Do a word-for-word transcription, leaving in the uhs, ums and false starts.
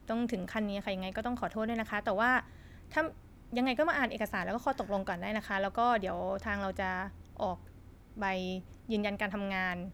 ต้องถึงขั้นนี้ค่ะยังไงก็ต้องขอโทษด้วยนะคะแต่ว่าถ้ายังไงก็มาอ่านเอกสารแล้วก็ข้อตกลงก่อนได้นะคะแล้วก็เดี๋ยวทางเราจะออกใบยืนยันการทำงาน